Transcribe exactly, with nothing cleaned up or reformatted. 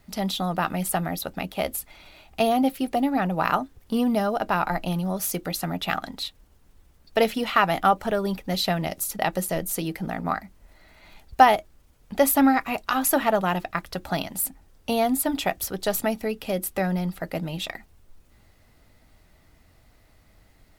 intentional about my summers with my kids. And if you've been around a while, you know about our annual Super Summer Challenge. But if you haven't, I'll put a link in the show notes to the episode so you can learn more. But this summer, I also had a lot of active plans and some trips with just my three kids thrown in for good measure.